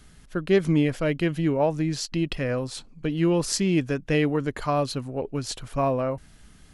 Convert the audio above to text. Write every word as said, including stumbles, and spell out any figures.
Forgive me if I give you all these details, but you will see that they were the cause of what was to follow.